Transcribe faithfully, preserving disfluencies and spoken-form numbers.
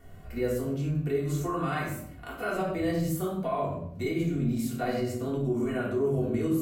Criação de empregos formais, atrás apenas de São Paulo. Desde o início da gestão do governador Romeu